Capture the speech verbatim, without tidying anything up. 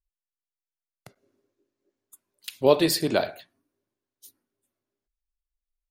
What is he like?